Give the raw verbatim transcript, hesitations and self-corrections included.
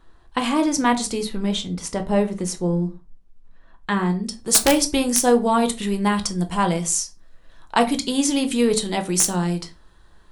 I had His Majesty's permission to step over this wall, and, the space being so wide between that and the palace, I could easily view it on every side.